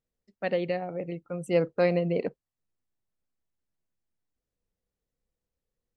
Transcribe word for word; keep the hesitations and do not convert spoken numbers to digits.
para ir a ver el concierto en enero.